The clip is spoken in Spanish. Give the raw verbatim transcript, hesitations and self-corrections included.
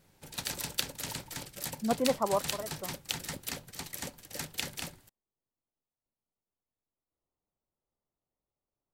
No tiene sabor, correcto.